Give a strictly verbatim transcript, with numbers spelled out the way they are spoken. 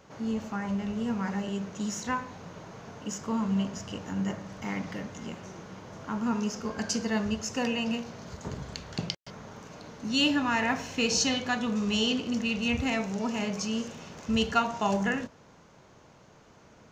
ये फाइनली हमारा ये तीसरा, इसको हमने इसके अंदर ऐड कर दिया। अब हम इसको अच्छी तरह मिक्स कर लेंगे। ये हमारा फेशियल का जो मेन इंग्रेडिएंट है वो है जी मेकअप पाउडर।